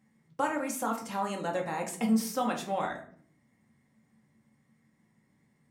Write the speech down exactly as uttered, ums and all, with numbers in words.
buttery soft Italian leather bags, and so much more.